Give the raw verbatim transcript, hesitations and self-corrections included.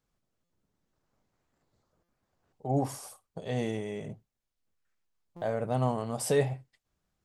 Uf, eh, la verdad no, no sé.